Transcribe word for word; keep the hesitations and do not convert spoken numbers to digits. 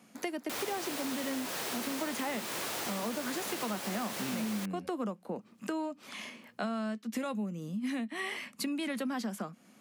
그때그때 필요하신 분들은 어, 정보를 잘 어, 얻어가셨을 것 같아요. 음. 네, 그것도 그렇고 또, 어, 또 들어보니 준비를 좀 하셔서